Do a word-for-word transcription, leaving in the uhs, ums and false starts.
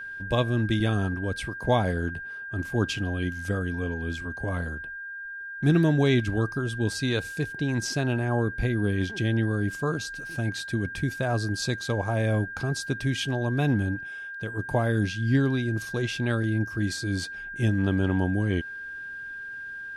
Above and beyond what's required, unfortunately, very little is required. Minimum wage workers will see a fifteen cent an hour pay raise January first, thanks to a two thousand six Ohio constitutional amendment that requires yearly inflationary increases in the minimum wage.